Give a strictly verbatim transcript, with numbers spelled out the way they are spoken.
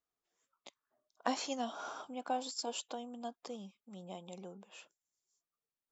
афина мне кажется что именно ты меня не любишь